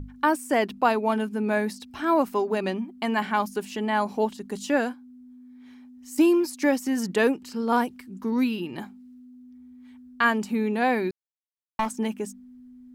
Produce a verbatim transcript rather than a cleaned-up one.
As said by one of the most powerful women in the House of Chanel Haute Couture, seamstresses don't like green. And who knows, arsenic is